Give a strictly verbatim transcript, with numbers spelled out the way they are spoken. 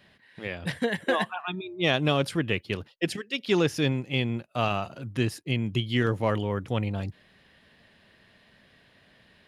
Yeah. No, I I mean, yeah, no, it's ridiculous. It's ridiculous in in, uh, this in the year of our Lord twenty nine